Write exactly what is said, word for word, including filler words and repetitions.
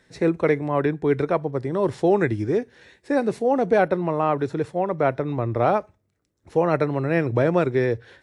Help கிடைக்குமா அப்படின்னு போயிட்டுருக்கு. அப்போ பார்த்தீங்கன்னா ஒரு ஃபோன் அடிக்குது. சரி அந்த ஃபோனை போய் அட்டன் பண்ணலாம் அப்படின்னு சொல்லி ஃபோனை போய் அட்டன் பண்ணுறா. ஃபோன் அட்டன் பண்ணோன்னே எனக்கு பயமாக இருக்குது,